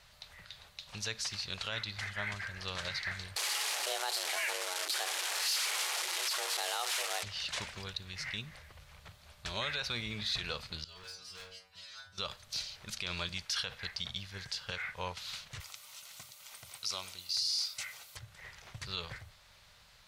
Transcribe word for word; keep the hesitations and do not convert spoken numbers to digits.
Und sechs die, und drei, die ich nicht reinmachen kann. So, erstmal hier. Ja, warte, da kann man verlaufen, weil ich gucken wollte, wie es ging. Und erstmal gegen die Tür laufen. So, so, jetzt gehen wir mal die Treppe, die Evil Trap of Zombies. So.